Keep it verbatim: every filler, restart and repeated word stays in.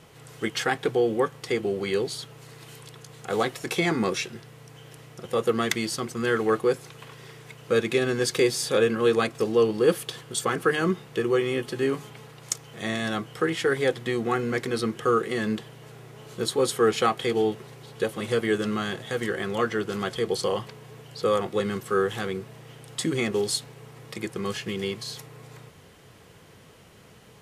retractable work table wheels. I liked the cam motion. I thought there might be something there to work with. But again, in this case, I didn't really like the low lift. It was fine for him, did what he needed to do. And I'm pretty sure he had to do one mechanism per end. This was for a shop table, definitely heavier than my heavier and larger than my table saw. So I don't blame him for having two handles to get the motion he needs.